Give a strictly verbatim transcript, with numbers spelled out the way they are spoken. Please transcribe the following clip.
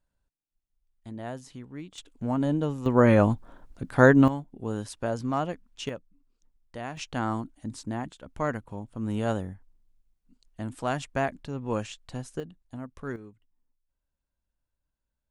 And as he reached one end of the rail, the cardinal, with a spasmodic chip, dashed down and snatched a particle from the other, and flashed back to the bush, tested and approved.